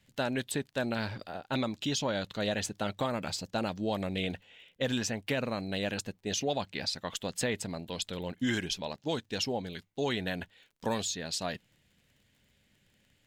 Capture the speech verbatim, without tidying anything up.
Tämä nyt sitten M M-kisoja, jotka järjestetään Kanadassa tänä vuonna, niin edellisen kerran ne järjestettiin Slovakiassa kaksituhattaseitsemäntoista, jolloin Yhdysvallat voitti ja Suomi oli toinen. Pronssia sai